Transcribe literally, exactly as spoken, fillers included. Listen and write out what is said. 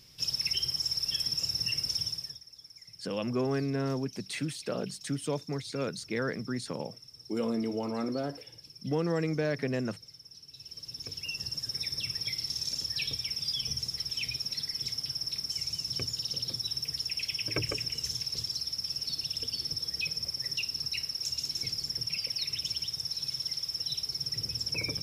So I'm going uh, with the two studs, two sophomore studs, Garrett and Breece Hall. We only need one running back? One running back, and then the...